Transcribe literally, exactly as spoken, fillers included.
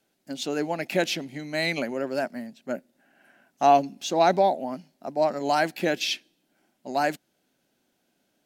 And so they want to catch them humanely, whatever that means. But um, so I bought one. I bought a live catch, a live